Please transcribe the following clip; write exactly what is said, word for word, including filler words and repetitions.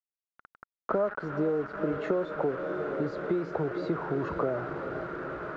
Как сделать прическу из песни «Психушка»?